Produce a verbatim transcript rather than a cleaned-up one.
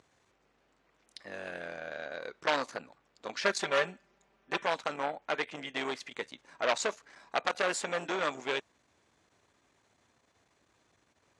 euh, plan d'entraînement. Donc chaque semaine, des plans d'entraînement avec une vidéo explicative. Alors sauf à partir de la semaine deux, hein, vous verrez